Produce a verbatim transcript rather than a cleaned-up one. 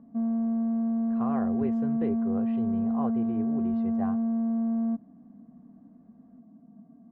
卡尔·魏森贝格是一名奥地利物理学家。